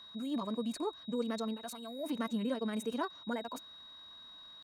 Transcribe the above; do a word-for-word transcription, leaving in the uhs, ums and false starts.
दुई भवनको बीचको डोरीमा जमिनबाट सयौं फिट माथि हिँडिरहेको मानिस देखेर मलाई त कस